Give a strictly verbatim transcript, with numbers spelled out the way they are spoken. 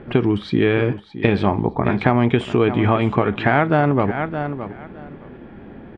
روسیه اعزام بکنن، کما اینکه سعودی ها این کارو کردن و